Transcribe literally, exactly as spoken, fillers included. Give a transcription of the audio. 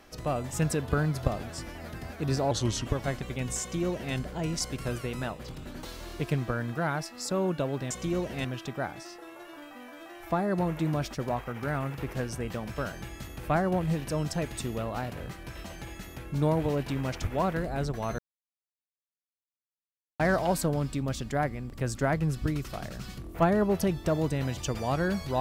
bugs since it burns bugs. It is also super effective against steel and ice because they melt. It can burn grass, so double steel damage to grass. Fire won't do much to rock or ground because they don't burn. Fire won't hit its own type too well either. Nor will it do much to water as water. Fire also won't do much to dragon because dragons breathe fire. Fire will take double damage to water, rock,